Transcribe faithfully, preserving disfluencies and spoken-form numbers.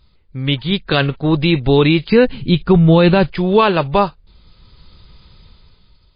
मिगी कनकु दी बोरी च इक मोए दा चूहा लब्भा।